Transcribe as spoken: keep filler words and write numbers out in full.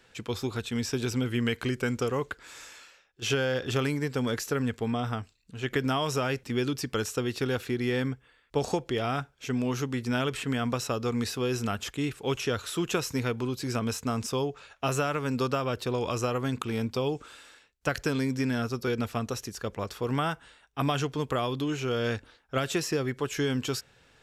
Či posluchači myslíte, že sme vymekli tento rok, že, že LinkedIn tomu extrémne pomáha. Že keď naozaj tí vedúci predstavitelia firiem pochopia, že môžu byť najlepšími ambasádormi svojej značky v očiach súčasných aj budúcich zamestnancov a zároveň dodávateľov a zároveň klientov, tak ten LinkedIn je na toto jedna fantastická platforma a máš úplnú pravdu, že radšej si ja vypočujem, čo